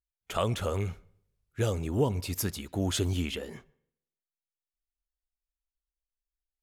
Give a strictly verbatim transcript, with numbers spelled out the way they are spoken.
长城让你忘记自己孤身一人。